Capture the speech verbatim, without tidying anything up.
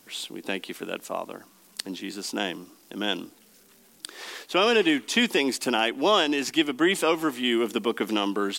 We thank you for that, Father. In Jesus' name, amen. So I'm going to do two things tonight. One is give a brief overview of the book of Numbers.